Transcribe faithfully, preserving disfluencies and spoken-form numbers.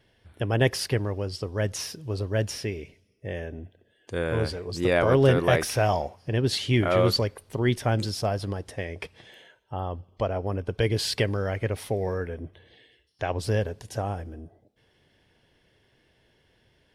And my next skimmer was the Red was a Red Sea, and the, what was it? It was the yeah, Berlin like, X L, and it was huge. Oh. It was like three times the size of my tank. Uh, but I wanted the biggest skimmer I could afford, and that was it at the time. And